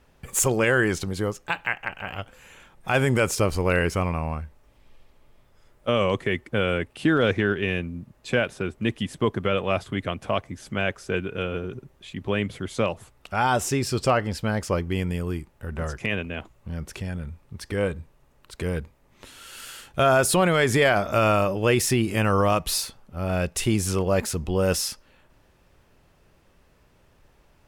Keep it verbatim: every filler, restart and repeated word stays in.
It's hilarious to me. She goes, ah, ah, ah, ah. I think that stuff's hilarious. I don't know why. Oh, okay. Uh, Kira here in chat says Nikki spoke about it last week on Talking Smack, said uh, she blames herself. Ah, see, so Talking Smack's like being the elite or dark. It's canon now. Yeah, it's canon. It's good. It's good. Uh, so anyways, yeah, uh, Lacey interrupts, uh, teases Alexa Bliss.